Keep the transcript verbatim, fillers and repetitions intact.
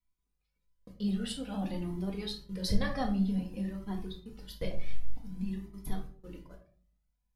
Iruzur horren ondorioz, dozenaka milioi euro galdu dituzte diru-kutxa publikoak.